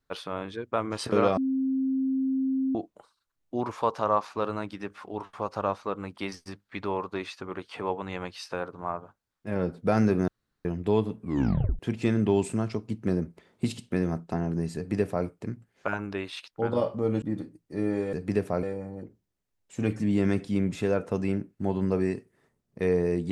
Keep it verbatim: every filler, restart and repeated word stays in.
personelce. Ben mesela Öyle. bu Urfa taraflarına gidip Urfa taraflarını gezip bir de orada işte böyle kebabını yemek isterdim abi. Evet, ben de merak ediyorum. Doğu, Türkiye'nin doğusuna çok gitmedim. Hiç gitmedim hatta neredeyse. Bir defa gittim. Ben de hiç O gitmedim. da böyle bir e, bir defa e, sürekli bir yemek yiyeyim, bir şeyler tadayım modunda bir e,